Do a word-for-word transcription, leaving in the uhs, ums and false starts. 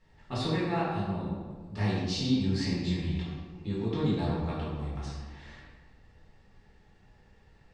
まあ、それがあの第一優先順位ということになろうかと思います。